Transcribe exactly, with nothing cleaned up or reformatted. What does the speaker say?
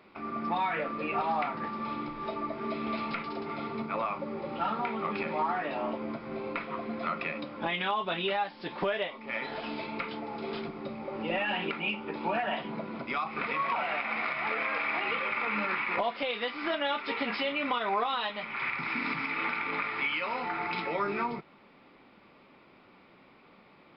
Mario, we are. Hello? I'm not looking at Mario. Okay. I know, but he has to quit it. Okay. Yeah, he needs to quit it. The offer did. Okay, this is enough to continue my run. Deal or no